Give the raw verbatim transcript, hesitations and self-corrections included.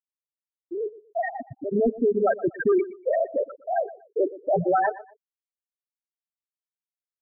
And this is what the creed says. It's a black